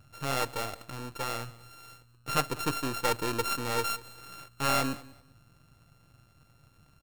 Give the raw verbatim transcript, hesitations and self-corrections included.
heard that and uh, have the tissues ready, listeners. Um,